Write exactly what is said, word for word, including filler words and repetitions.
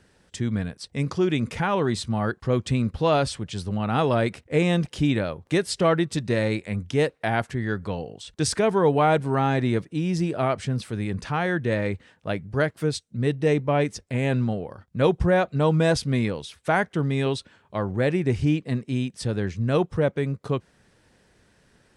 two minutes, including Calorie Smart, Protein Plus, which is the one I like, and Keto. Get started today and get after your goals. Discover a wide variety of easy options for the entire day, like breakfast, midday bites, and more. No prep, no mess meals. Factor meals are ready to heat and eat, so there's no prepping, cook.